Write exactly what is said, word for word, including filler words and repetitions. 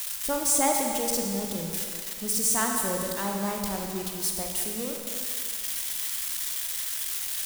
From self-interested motive, Mister Sanford, that I might have a great respect for you.